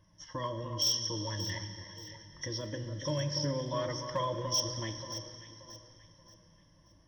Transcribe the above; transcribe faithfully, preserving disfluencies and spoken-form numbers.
problems for one day. Because I've been going through a lot of problems with my